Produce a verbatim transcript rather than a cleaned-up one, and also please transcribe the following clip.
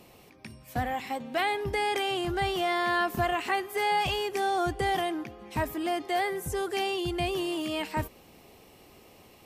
فرحة بندريميا فرحة زائد ودرن حفلة سقيني حفلة